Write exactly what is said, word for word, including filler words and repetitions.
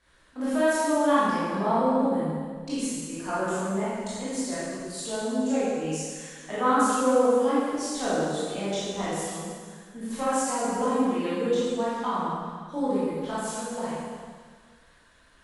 On the first floor landing, a marble woman, decently covered from neck to instep with stone draperies, advanced a row of lifeless toes to the edge of the pedestal, and thrust out blindly a rigid white arm holding a cluster of light.